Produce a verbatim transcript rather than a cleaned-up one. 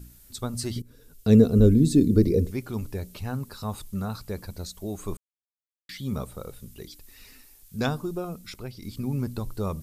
zwanzig eine Analyse über die Entwicklung der Kernkraft nach der Katastrophe von Fukushima veröffentlicht. Darüber spreche ich nun mit Doktor